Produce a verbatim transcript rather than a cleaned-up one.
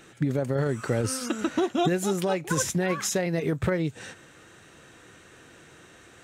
you've ever heard, Chris. This is like the snake saying that you're pretty.